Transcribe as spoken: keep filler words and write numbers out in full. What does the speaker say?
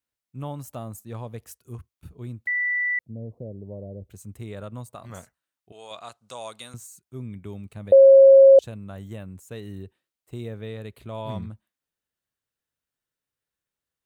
någonstans jag har växt upp och inte mig själv vara representerad någonstans. Nej. Och att dagens ungdom kan känna igen sig i tv, reklam, mm.